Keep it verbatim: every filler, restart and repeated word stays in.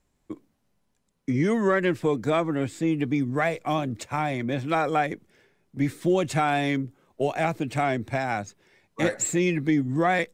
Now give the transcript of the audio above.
you running for governor seem to be right on time. It's not like before time or after time passed. Right. It seemed to be right